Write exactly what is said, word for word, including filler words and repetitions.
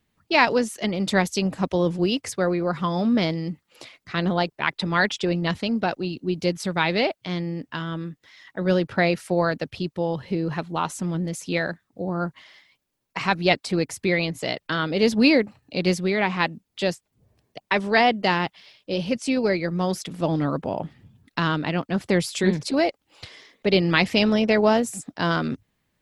Yeah, it was an interesting couple of weeks where we were home and kind of like back to March doing nothing, but we we did survive it. And um, I really pray for the people who have lost someone this year or have yet to experience it. Um, it is weird. It is weird. I had just, I've read that it hits you where you're most vulnerable. Um, I don't know if there's truth mm. to it, but in my family there was. Um,